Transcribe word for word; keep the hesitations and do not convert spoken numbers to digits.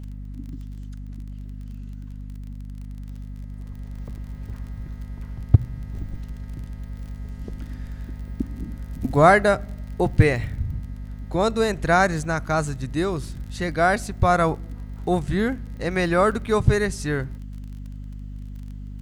Guarda o pé. Quando entrares na casa de Deus, chegar-se para ouvir é melhor do que oferecer.